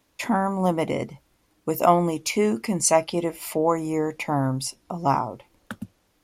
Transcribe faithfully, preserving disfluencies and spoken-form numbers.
Term-limited, with only two consecutive four-year terms allowed.